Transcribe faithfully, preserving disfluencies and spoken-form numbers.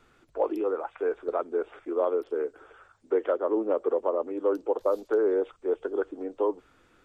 podio de las tres grandes ciudades de, de Cataluña, pero para mí lo importante es que este crecimiento